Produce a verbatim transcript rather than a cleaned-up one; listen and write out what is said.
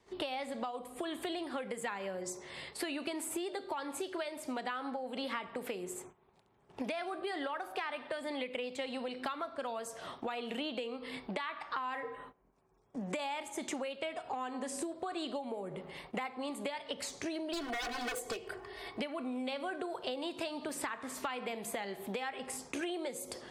cares about fulfilling her desires. So you can see the consequence Madame Bovary had to face. There would be a lot of characters in literature you will come across while reading that are there situated on the superego mode. That means they are extremely moralistic. They would never do anything to satisfy themselves. They are extremist